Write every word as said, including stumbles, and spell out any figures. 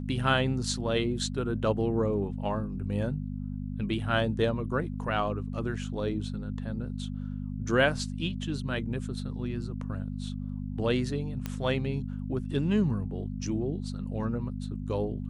Behind the slaves stood a double row of armed men, and behind them a great crowd of other slaves in attendance, dressed each as magnificently as a prince, blazing and flaming with innumerable jewels and ornaments of gold.